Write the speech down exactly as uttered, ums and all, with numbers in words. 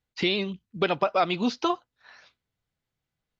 Sí, bueno, pa- a mi gusto,